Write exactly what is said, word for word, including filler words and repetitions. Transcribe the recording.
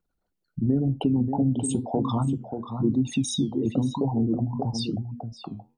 Même en tenant compte de ce programme, le déficit est encore en augmentation.